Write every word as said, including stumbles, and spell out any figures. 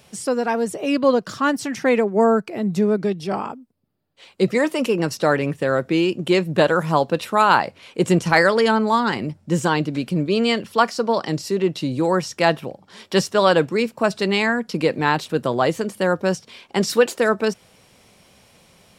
so that I was able to concentrate at work and do a good job. If you're thinking of starting therapy, give BetterHelp a try. It's entirely online, designed to be convenient, flexible, and suited to your schedule. Just fill out a brief questionnaire to get matched with a licensed therapist and switch therapists.